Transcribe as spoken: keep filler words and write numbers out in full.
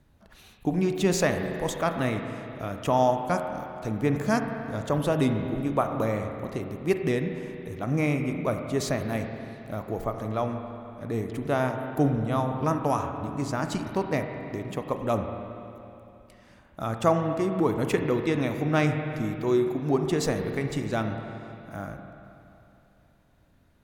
cũng như chia sẻ những podcast này uh, cho các thành viên khác uh, trong gia đình cũng như bạn bè có thể được biết đến để lắng nghe những bài chia sẻ này uh, của Phạm Thành Long, để chúng ta cùng nhau lan tỏa những cái giá trị tốt đẹp đến cho cộng đồng. À, trong cái buổi nói chuyện đầu tiên ngày hôm nay thì tôi cũng muốn chia sẻ với các anh chị rằng à,